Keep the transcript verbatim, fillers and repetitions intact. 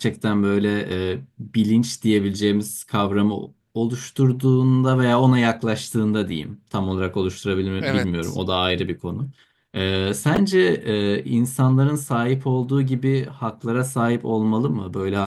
gerçekten böyle e, bilinç diyebileceğimiz kavramı oluşturduğunda veya ona yaklaştığında diyeyim. Tam olarak oluşturabilir mi bilmiyorum. Evet. O da ayrı bir konu. E, sence e, insanların sahip olduğu gibi haklara sahip olmalı mı? Böyle